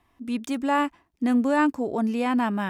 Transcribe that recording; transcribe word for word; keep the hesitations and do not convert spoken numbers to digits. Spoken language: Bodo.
बिब्दिब्ला नोंबो आंखौ अनलिया नामा?